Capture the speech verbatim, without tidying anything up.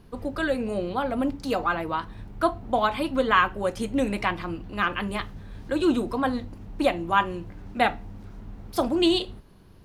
แล้วกูก็เลยงงว่าแล้วมันเกี่ยวอะไรวะก็บอสให้เวลากูอาทิตย์หนึ่งในการทำงานอันเนี้ยแล้วอยู่ๆก็มันเปลี่ยนวันแบบส่งพรุ่งนี้